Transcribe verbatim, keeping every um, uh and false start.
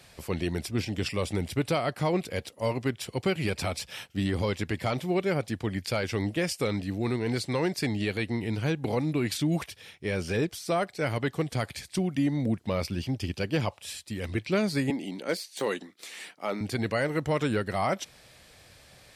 von dem inzwischen geschlossenen Twitter-Account at Orbit operiert hat. Wie heute bekannt wurde, hat die Polizei schon gestern die Wohnung eines neunzehnjährigen in Heilbronn durchsucht. Er selbst sagt, er habe Kontakt zu dem mutmaßlichen Täter gehabt. Die Ermittler sehen ihn als Zeugen. Antenne Bayern-Reporter Jörg Rath.